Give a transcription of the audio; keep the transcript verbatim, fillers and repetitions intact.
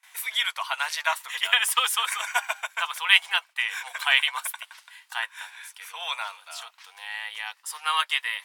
すぎると鼻血出す時ある。そうそうそう多分それになってもう帰りますって帰ったんですけどそうなんだ。ちょっとねいやそんなわけで